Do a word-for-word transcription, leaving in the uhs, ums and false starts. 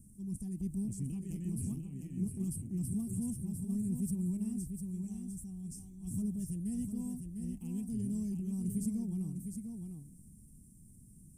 ¿Cómo está el equipo? Sí, rápidamente. Los, los, los Juanjos, Juanjo Moreno, el físico, muy buenas. Juanjo López, el médico. Eh, Alberto Lleró, el preparador físico. Bueno, físico, bueno.